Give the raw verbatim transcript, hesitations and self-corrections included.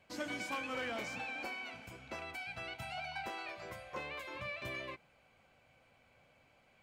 Sen insanlara gelsin.